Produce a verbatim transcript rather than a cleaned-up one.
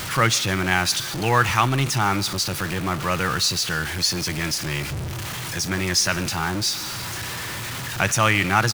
approached him and asked, "Lord, how many times must I forgive my brother or sister who sins against me? As many as seven times? I tell you, not as